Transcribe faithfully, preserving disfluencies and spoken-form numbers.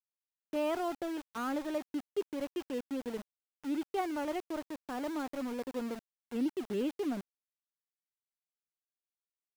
Share ഓട്ടോയിൽ ആളുകളെ തിക്കി തിരക്കി കയറ്റിയതിലും ഇരിക്കാൻ വളരെ കുറച്ച് സ്ഥലം മാത്രമുള്ളതുകൊണ്ടും എനിക്ക് ദേഷ്യം വന്നു.